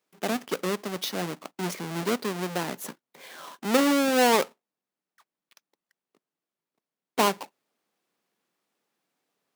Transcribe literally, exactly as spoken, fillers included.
в порядке у этого человека, если он идет и улыбается. Но так